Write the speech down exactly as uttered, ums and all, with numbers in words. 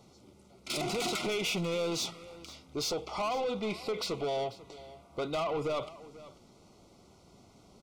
Anticipation is, this will probably be fixable, but not without